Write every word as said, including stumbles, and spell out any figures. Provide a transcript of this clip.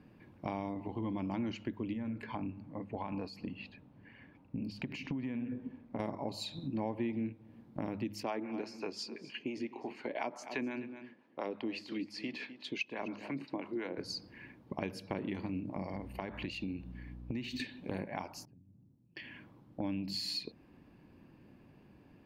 worüber man lange spekulieren kann, woran das liegt. Es gibt Studien aus Norwegen, die zeigen, dass das Risiko für Ärztinnen durch Suizid zu sterben fünfmal höher ist als bei ihren weiblichen Nicht-Ärzten. Und